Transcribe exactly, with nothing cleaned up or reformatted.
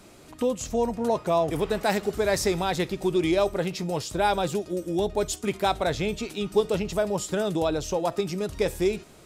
Todos foram pro local. Eu vou tentar recuperar essa imagem aqui com o Duriel pra gente mostrar, mas o, o, o Juan pode explicar pra gente enquanto a gente vai mostrando, olha só, o atendimento que é feito.